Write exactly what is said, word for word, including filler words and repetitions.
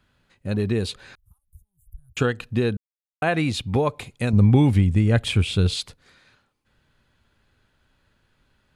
And it is. Patrick, did Blatty's book and the movie, The Exorcist,